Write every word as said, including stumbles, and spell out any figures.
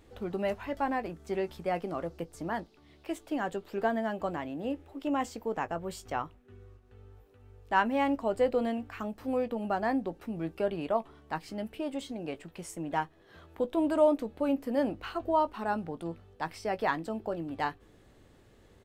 돌돔의 활발한 입지를 기대하긴 어렵겠지만 캐스팅 아주 불가능한 건 아니니 포기 마시고 나가보시죠. 남해안 거제도는 강풍을 동반한 높은 물결이 일어 낚시는 피해주시는 게 좋겠습니다. 보통 들어온 두 포인트는 파고와 바람 모두 낚시하기 안정권입니다.